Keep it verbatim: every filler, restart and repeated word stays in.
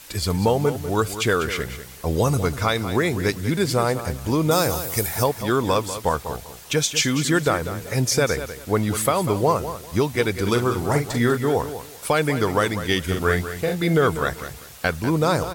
is a moment worth cherishing. A one-of-a-kind ring that you design at Blue Nile can help your love sparkle. Just choose your diamond and setting. When you found the one, you'll get it delivered right to your door. Finding the right engagement ring can be nerve-wracking. At Blue Nile,